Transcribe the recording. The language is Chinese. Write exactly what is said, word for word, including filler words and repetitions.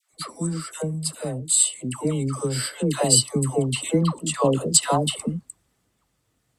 出生在其中一个世代信奉天主教的家庭。